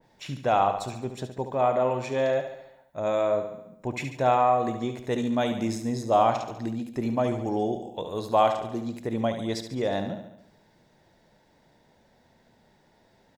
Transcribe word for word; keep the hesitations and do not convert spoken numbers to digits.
čítá, což by předpokládalo, že počítá lidi, kteří mají Disney, zvlášť od lidí, kteří mají Hulu, zvlášť od lidí, kteří mají E S P N.